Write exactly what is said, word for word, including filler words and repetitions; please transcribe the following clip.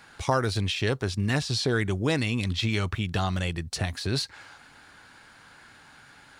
partisanship as necessary to winning in G O P-dominated Texas.